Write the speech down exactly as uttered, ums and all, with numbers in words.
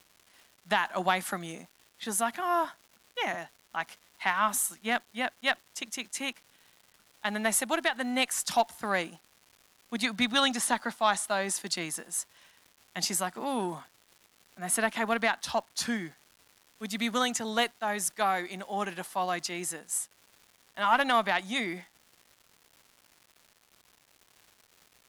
that away from you. She was like, oh, yeah, like house, yep, yep, yep, tick, tick, tick. And then they said, what about the next top three? Would you be willing to sacrifice those for Jesus? And she's like, ooh. And they said, okay, what about top two? Would you be willing to let those go in order to follow Jesus? And I don't know about you,